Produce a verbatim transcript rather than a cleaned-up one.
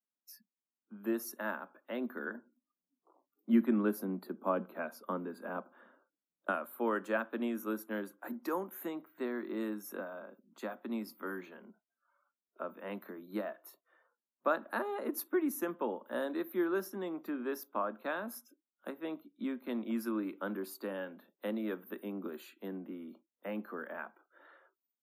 this app, Anchor, you can listen to podcasts on this app. Uh, for Japanese listeners, I don't think there is a Japanese version of Anchor yet. But uh, it's pretty simple. And if you're listening to this podcast, I think you can easily understand any of the English in the Anchor app.